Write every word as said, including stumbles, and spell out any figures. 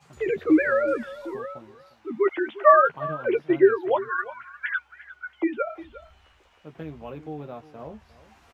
In a Chimera, the butcher's cart, and a figure wandering on. We're playing volleyball with ourselves?